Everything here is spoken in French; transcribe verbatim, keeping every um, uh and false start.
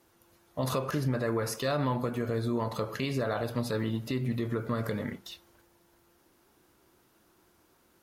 Entreprises Madawaska, membre du réseau Entreprises à la responsabilité du développement économique.